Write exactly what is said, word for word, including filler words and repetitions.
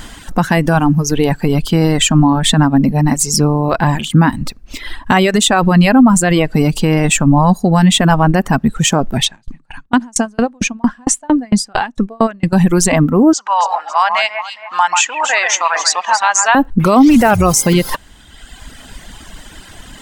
با خیلی دارم حضور یکی یکی شما شنوندگان عزیز و ارجمند. اعیاد شعبانیه را محضر یکی یکی شما خوبان شنونده تبریک و شاد باشد می‌کنم. من حسن زاده با شما هستم در این ساعت با نگاه روز امروز با عنوان منشور شورای صلح غزه گامی در راستای